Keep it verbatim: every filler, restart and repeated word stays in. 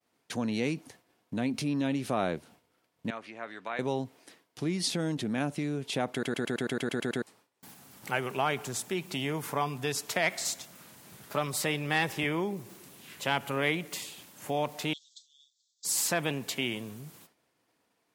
twenty-eighth, nineteen ninety-five. Now, if you have your Bible, please turn to Matthew chapter. I would like to speak to you from this text from Saint Matthew chapter eight, fourteen, seventeen.